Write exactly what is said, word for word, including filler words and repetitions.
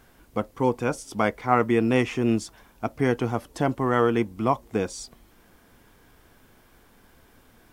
but protests by Caribbean nations appear to have temporarily blocked this.